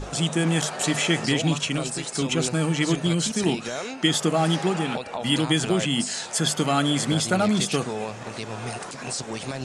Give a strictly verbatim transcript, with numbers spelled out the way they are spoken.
Zí téměř při všech běžných činnostech současného životního stylu, pěstování plodin, výrobě zboží, cestování z místa na místo.